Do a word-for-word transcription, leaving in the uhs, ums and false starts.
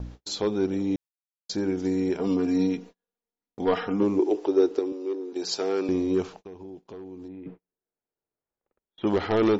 صدري يسر لي أمري واحلل عقدة من لساني يفقه قولي سبحانك